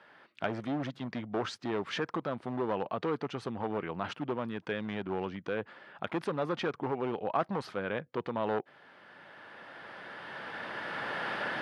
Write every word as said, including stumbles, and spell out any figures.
aj s využitím tých božstiev, všetko tam fungovalo. A to je to, čo som hovoril. Naštudovanie témy je dôležité. A keď som na začiatku hovoril o atmosfére, toto malo